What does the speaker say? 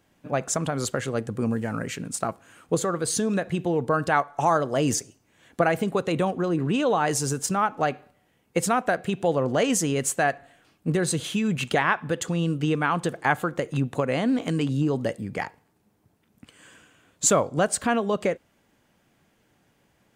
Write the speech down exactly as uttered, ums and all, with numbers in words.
like sometimes especially like the boomer generation and stuff, will sort of assume that people who are burnt out are lazy. But I think what they don't really realize is it's not like, it's not that people are lazy. It's that there's a huge gap between the amount of effort that you put in and the yield that you get. So let's kind of look at